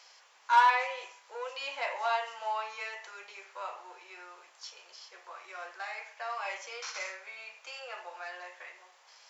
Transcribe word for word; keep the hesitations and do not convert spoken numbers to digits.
I only had one more year to live. What would you change about your life now? I change everything about my life right now.